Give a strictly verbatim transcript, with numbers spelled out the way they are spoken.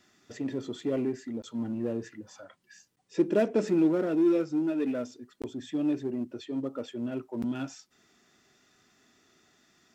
las ciencias sociales y las humanidades y las artes. Se trata, sin lugar a dudas, de una de las exposiciones de orientación vacacional con más